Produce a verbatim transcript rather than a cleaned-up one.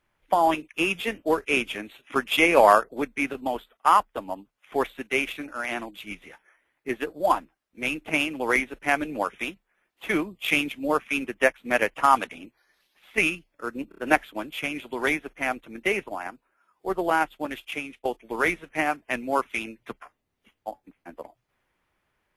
following agent or agents for J R would be the most optimum for sedation or analgesia? Is it one, maintain lorazepam and morphine, two, change morphine to dexmedetomidine, C, or the next one, change lorazepam to midazolam, or the last one is change both lorazepam and morphine to fentanyl?